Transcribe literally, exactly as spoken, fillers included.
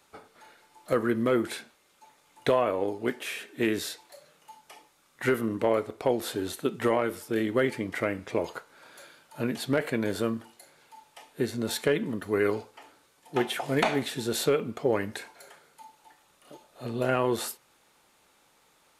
a remote dial which is driven by the pulses that drive the waiting train clock, and its mechanism is an escapement wheel which, when it reaches a certain point, allows